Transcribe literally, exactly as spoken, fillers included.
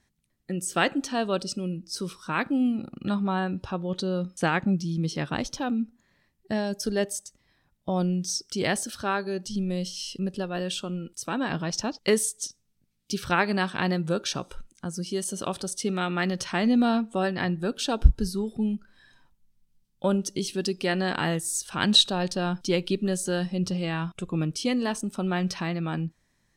Im zweiten Teil wollte ich nun zu Fragen nochmal ein paar Worte sagen, die mich erreicht haben äh, zuletzt. Und die erste Frage, die mich mittlerweile schon zweimal erreicht hat, ist die Frage nach einem Workshop. Also hier ist das oft das Thema, meine Teilnehmer wollen einen Workshop besuchen und ich würde gerne als Veranstalter die Ergebnisse hinterher dokumentieren lassen von meinen Teilnehmern.